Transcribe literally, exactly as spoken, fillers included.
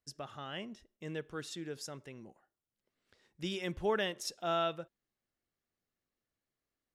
behind in the pursuit of something more. The importance of